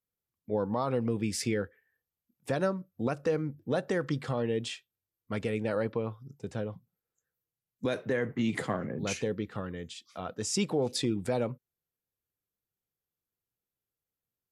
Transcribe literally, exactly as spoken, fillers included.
more modern movies here. Venom, Let Them, Let There Be Carnage. Am I getting that right, Boyle? The title? Let There Be Carnage. Let There Be Carnage. Uh, the sequel to Venom.